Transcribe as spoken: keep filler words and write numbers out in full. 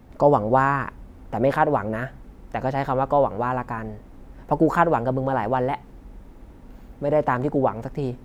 ก็หวังว่าแต่ไม่คาดหวังนะแต่ก็ใช้คำว่าก็หวังว่าละกันเพราะกูคาดหวังกับมึงมาหลายวันแล้วไม่ได้ตามที่กูหวังสักที